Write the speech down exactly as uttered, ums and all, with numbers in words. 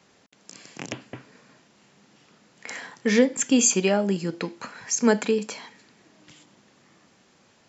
женские сериалы ютуб смотреть